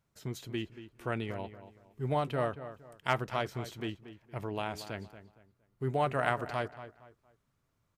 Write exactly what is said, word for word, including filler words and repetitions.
to be perennial. We want our advertisements to be everlasting. We want our advertisements